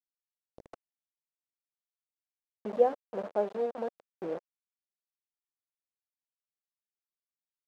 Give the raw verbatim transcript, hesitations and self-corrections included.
Я нахожу в Москве.